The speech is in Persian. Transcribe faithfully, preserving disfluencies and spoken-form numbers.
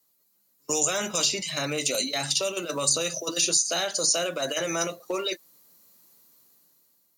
روغن پاشید همه جا، یخچال و لباسای خودش رو سر تا سر بدن من و کل